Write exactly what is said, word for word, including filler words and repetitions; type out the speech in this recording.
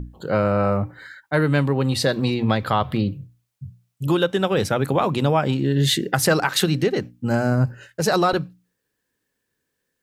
Uh, I remember when you sent me my copy, gulat din ako eh. Sabi ko, wow, ginawa. Accel actually did it. Na, kasi a lot of